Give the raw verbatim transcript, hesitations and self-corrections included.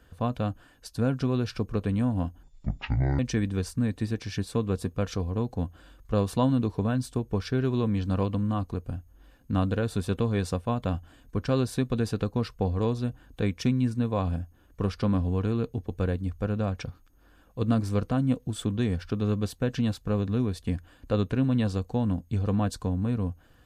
Фата стверджували, що проти нього, починаючи від весни тисяча шістсот двадцять першого року, православне духовенство поширювало між народом наклепи. На адресу святого Єсафата почали сипатися також погрози та й чинні зневаги, про що ми говорили у попередніх передачах. Однак звертання у суди щодо забезпечення справедливості та дотримання закону і громадського миру